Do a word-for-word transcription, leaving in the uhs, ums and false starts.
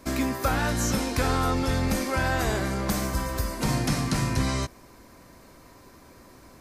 Can find some common ground.